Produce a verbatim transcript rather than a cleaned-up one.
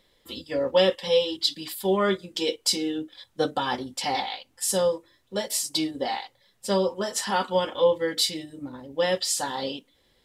your web page before you get to the body tag. So let's do that. So let's hop on over to my website.